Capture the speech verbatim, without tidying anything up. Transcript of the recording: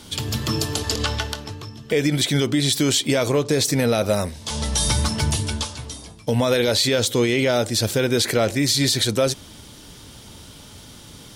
Έτοιμοι τις κινητοποίησεις τους οι αγρότες στην Ελλάδα. Ομάδα εργασίας στο ΟΗΕ για τις αυθαίρετες κρατήσεις εξετάζει